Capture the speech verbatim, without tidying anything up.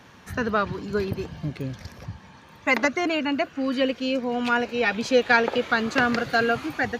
వస్తుంది బాబు. ఇగో ఇది పెద్ద తేనె ఏంటంటే పూజలకి, హోమాలకి, అభిషేకాలకి, పంచామృతాల్లోకి పెద్ద